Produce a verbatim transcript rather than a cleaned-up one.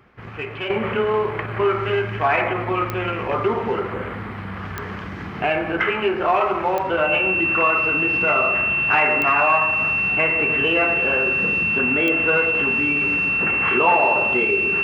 They tend to fulfill, try to fulfill, or do fulfill. And the thing is all the more burning because uh, Mister Eisenhower has declared uh, the May first to be Law Day.